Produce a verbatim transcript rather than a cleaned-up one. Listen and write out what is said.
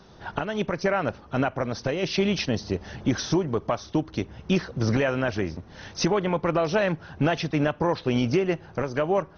Она не про тиранов, она про настоящие личности, их судьбы, поступки, их взгляды на жизнь. Сегодня мы продолжаем начатый на прошлой неделе разговор